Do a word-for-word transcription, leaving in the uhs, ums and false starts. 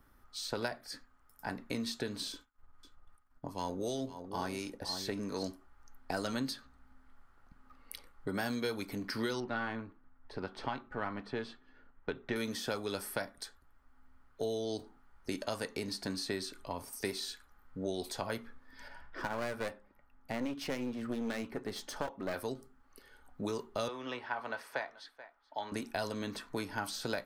select an instance of our wall, that is a single element. Remember, we can drill down to the type parameters, but doing so will affect all the other instances of this wall type. However, any changes we make at this top level will only have an effect on the element we have selected.